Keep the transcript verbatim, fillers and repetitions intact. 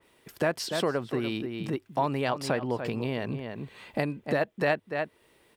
If that's, that's sort of, sort the, of the, the on the outside, on the outside looking, looking in, in, and that that that